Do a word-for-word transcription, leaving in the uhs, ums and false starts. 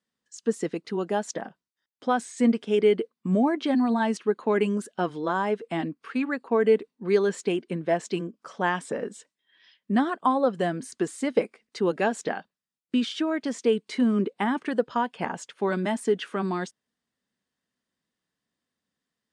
specific to Augusta, plus syndicated more generalized recordings of live and pre-recorded real estate investing classes, not all of them specific to Augusta. Be sure to stay tuned after the podcast for a message from our